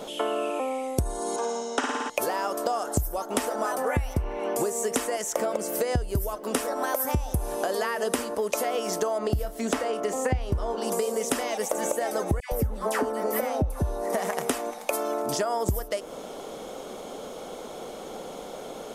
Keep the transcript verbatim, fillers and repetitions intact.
Loud thoughts, welcome to my brain. With success comes failure, welcome to my pain. A lot of people changed on me, a few stayed the same. Only business matters to celebrate. Jones, what they